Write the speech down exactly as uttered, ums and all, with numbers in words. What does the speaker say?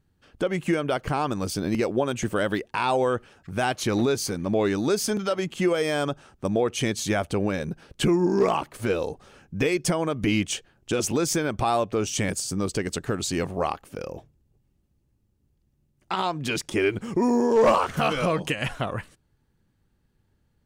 W Q M dot com and listen, and you get one entry for every hour that you listen. The more you listen to W Q A M, the more chances you have to win to Rockville, Daytona Beach. Just listen and pile up those chances, and those tickets are courtesy of Rockville. I'm just kidding. Rockville. Okay, all right.